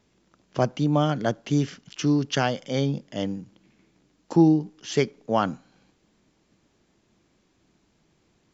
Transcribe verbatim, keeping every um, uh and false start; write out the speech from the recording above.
Fatimah Lateef, Cheo Chai Eng, and Khoo Seok Wan